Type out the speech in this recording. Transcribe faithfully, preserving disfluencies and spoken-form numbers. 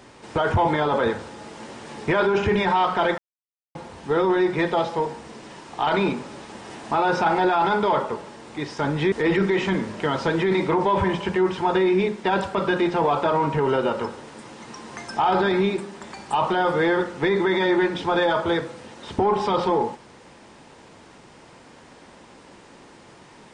Platform मिळाला पाहिजे या दृष्टीने हा कार्यक्रम वेळोवेळी घेत असतो. आणि मला सांगायला आनंद वाटतो की संजीव एज्युकेशन किंवा संजीवनी ग्रुप ऑफ इन्स्टिट्यूट्समध्येही त्याच पद्धतीचं वातावरण ठेवलं जातं. आजही आपल्या वेगवेगळ्या इव्हेंट्समध्ये आपले स्पोर्ट्स असो